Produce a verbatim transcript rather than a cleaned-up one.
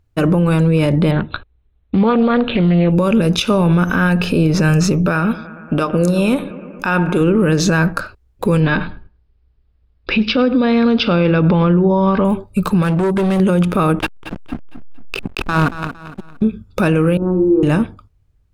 cito bongwen wiye adek mon man kimiyo bot laco ma a ki Zanzibar dok nying Abdul Razak Guna pi coc ma en ocoyo labongo lworo i kom aduog me loc pa Luringa Yela